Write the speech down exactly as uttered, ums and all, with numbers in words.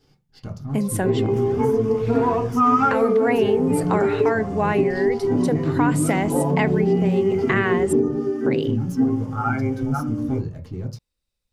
and social. Our brains are hardwired to process everything as free.